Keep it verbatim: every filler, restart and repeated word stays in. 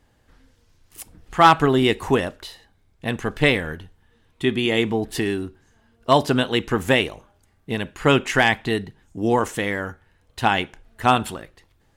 properly equipped and prepared to be able to ultimately prevail in a protracted warfare type conflict.